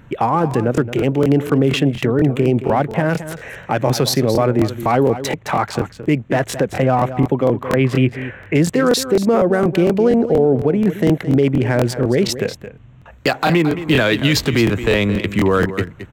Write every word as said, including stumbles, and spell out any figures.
odds and other gambling information during game broadcasts. I've also seen a lot of these viral TikToks of big bets that pay off, people going crazy. Is there a stigma around gambling, or what do you think maybe has erased it? Yeah, I mean, you know, it used to be the thing if you were